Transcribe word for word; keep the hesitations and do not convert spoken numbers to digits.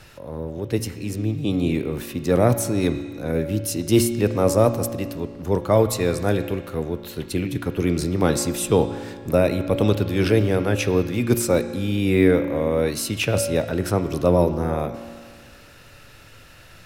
вот этих изменений в федерации. Ведь десять лет назад о стрит-воркауте знали только вот те люди, которые им занимались, и все. Да? И потом это движение начало двигаться, и э, сейчас я Александру задавал на